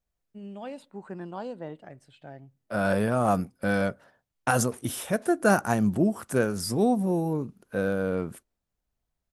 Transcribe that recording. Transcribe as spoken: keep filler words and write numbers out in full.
ein neues Buch in eine neue Welt einzusteigen. Äh, ja, äh, also ich hätte da ein Buch, das so äh,